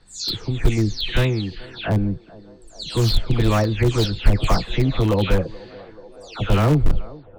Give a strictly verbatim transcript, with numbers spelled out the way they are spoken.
some things strange and does somebody like Ziggler just take a back seat a little bit? I don't know.